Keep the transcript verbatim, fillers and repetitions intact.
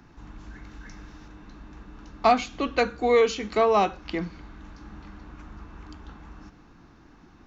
А что такое шоколадки?